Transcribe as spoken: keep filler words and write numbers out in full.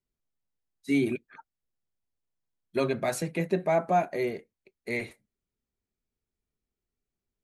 Sí, lo que pasa es que este papa, eh,